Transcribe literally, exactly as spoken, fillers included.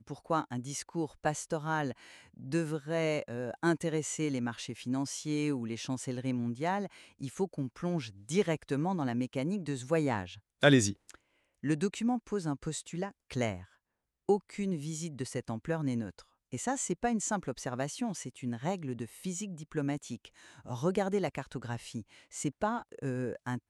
pourquoi un discours pastoral devrait euh, intéresser les marchés financiers ou les chancelleries mondiales, il faut qu'on plonge directement dans la mécanique de ce voyage. Allez-y. Le document pose un postulat clair. Aucune visite de cette ampleur n'est neutre. Et ça, c'est pas une simple observation, c'est une règle de physique diplomatique. Regardez la cartographie. C'est pas euh, un